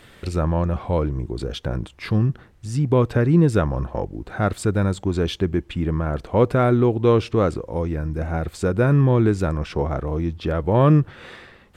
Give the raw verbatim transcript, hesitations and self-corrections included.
زمان حال می‌گذشتند، چون زیباترین زمانها بود. حرف زدن از گذشته به پیرمردها تعلق داشت و از آینده حرف زدن مال زن و شوهرهای جوان